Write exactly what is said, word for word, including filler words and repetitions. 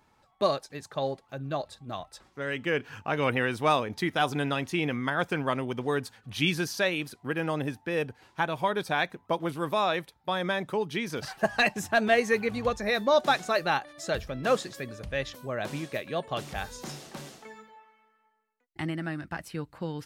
but it's called a not not. Very good. I go on here as well. In two thousand nineteen, a marathon runner with the words Jesus saves written on his bib had a heart attack but was revived by a man called Jesus. That is amazing. If you want to hear more facts like that, search for No Such Thing as a Fish wherever you get your podcasts. And in a moment, back to your calls.